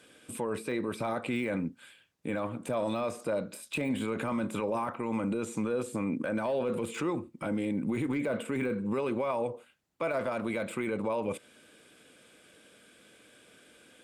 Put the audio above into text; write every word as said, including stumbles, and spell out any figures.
for Sabres hockey, and, you know, telling us that changes are coming to the locker room and this and this, and, and all of it was true. I mean, we, we got treated really well, but I thought we got treated well with